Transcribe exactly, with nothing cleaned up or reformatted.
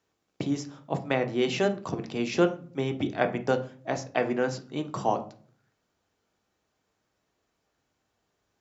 piece of mediation communication may be admitted as evidence in court.